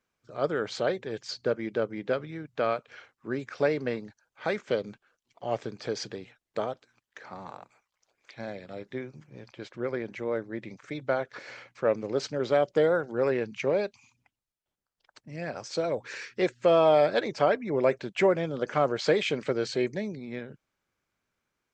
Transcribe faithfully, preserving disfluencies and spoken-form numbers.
other site, it's w w w dot reclaiming dash authenticity dot com. Okay, and I do just really enjoy reading feedback from the listeners out there. Really enjoy it. Yeah, so if uh, anytime you would like to join in in the conversation for this evening, you